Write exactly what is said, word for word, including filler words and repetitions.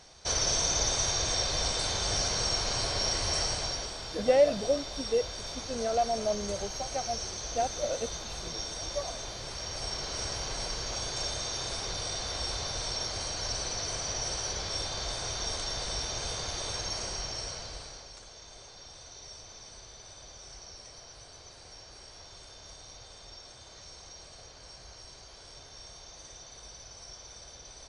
Yael Braun-Pivet pour soutenir l'amendement numéro cent quarante-quatre rectifié.